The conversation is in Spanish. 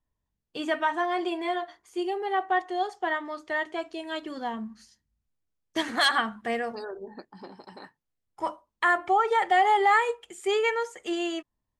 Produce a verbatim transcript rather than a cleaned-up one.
Y se pasan el dinero. Sígueme la parte dos para mostrarte a quién ayudamos. Pero cu- apoya, dale like, síguenos y